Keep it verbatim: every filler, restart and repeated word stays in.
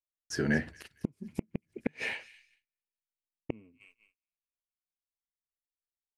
ですよね。うん